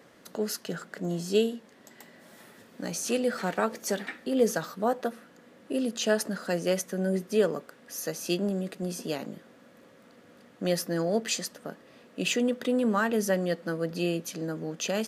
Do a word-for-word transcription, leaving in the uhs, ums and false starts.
московских князей носили характер или захватов, или частных хозяйственных сделок с соседними князьями. Местные общества еще не принимали заметного деятельного участия